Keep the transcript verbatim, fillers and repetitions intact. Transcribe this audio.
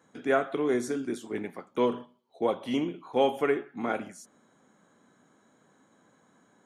El teatro es el de su benefactor, Joaquín Jofre Mariz.